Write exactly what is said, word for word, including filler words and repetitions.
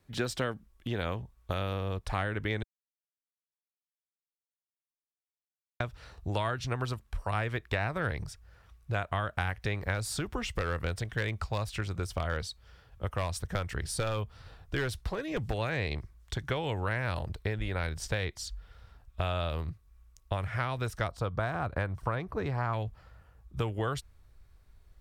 just are, you know, uh, tired of being have large numbers of private gatherings that are acting as super spreader events and creating clusters of this virus across the country. So there is plenty of blame to go around in the United States um, on how this got so bad, and frankly how the worst